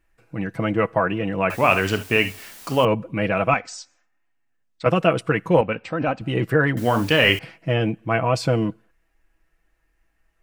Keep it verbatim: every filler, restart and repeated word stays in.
when you're coming to a party and you're like, wow, there's a big globe made out of ice. So I thought that was pretty cool, but it turned out to be a very warm day. And my awesome